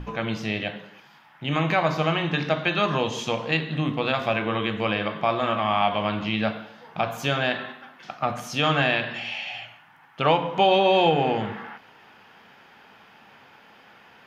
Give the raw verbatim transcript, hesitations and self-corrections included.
porca miseria. Gli mancava solamente il tappeto rosso e lui poteva fare quello che voleva. Palla a Babangida, azione, azione troppo